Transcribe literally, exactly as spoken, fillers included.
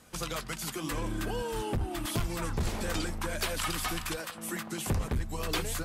I got bitches galore. Woo! She wanna get that, lick that ass with a stick that freak bitch from my dick while I'm